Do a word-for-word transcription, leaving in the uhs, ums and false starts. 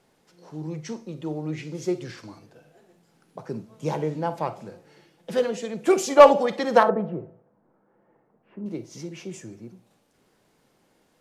kurucu ideolojinize düşmandı. Bakın diğerlerinden farklı. Efendime söyleyeyim, Türk Silahlı Kuvvetleri darbeci. Şimdi size bir şey söyleyeyim.